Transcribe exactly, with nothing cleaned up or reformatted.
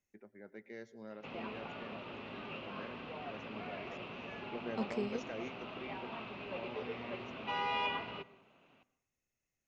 Fíjate que es una de las comidas que más me gusta comer pues, en mi país. Lo que nos da un Ok. pescadito frito con limón, maíz, camarones.